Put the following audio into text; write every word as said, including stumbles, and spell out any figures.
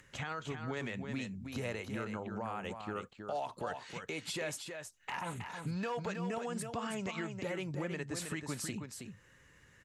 Counters with women, women, we get it. Get you're, it. Neurotic, you're neurotic. You're, you're awkward. awkward. It's just, it's just ah, no, but no, no one's no buying that you're betting women at this frequency. Frequency.